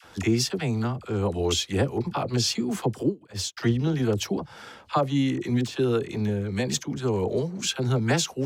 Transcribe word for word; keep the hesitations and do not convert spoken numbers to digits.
læsevaner øh, og vores, ja, åbenbart massive forbrug af streamet litteratur, har vi inviteret en øh, mand i studiet over Aarhus. Han hedder Mads